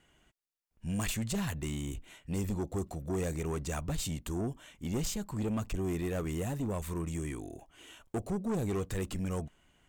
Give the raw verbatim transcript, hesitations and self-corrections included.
Mashujaa Day nĩ thigũkũ ĩkũngũyagĩrwo njamba citũ iria ciakuire makĩrũĩrĩra wĩyathi wa bũrũri ũyũ. Ũkũngũyagĩrwo tarĩki mĩrongo